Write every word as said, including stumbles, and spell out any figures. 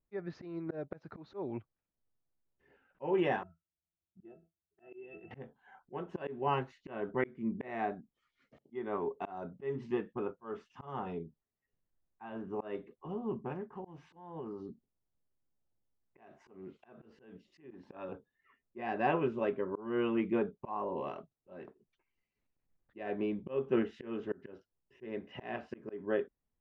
You ever seen uh, Better Call Saul? Oh yeah, yeah. I, uh, once I watched uh, Breaking Bad, you know, uh, binged it for the first time, I was like, oh, Better Call Saul has got some episodes too. So yeah, that was like a really good follow up. But yeah, I mean, both those shows are just fantastically written.